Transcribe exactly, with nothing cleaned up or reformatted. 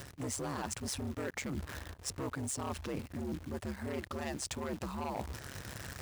This last was from Bertram, spoken softly and with a hurried glance toward the hall.